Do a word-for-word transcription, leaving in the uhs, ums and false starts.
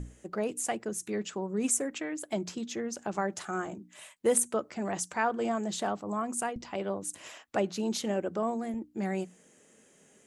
the great psychospiritual researchers and teachers of our time. This book can rest proudly on the shelf alongside titles by Jean Shinoda Bolen, Mary